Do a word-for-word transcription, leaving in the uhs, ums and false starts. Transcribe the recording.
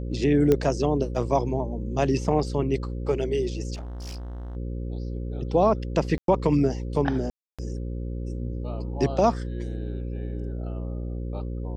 j'ai eu l'occasion d'avoir mon, ma licence en économie et gestion. Ah, super. Et toi, tu as fait quoi comme, comme bah, départ? Moi, j'ai, j'ai eu un bac en